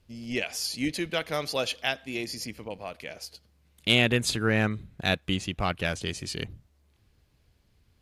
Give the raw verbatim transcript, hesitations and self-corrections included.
Yes, youtube.com slash at the A C C Football Podcast. And Instagram at B C Podcast A C C.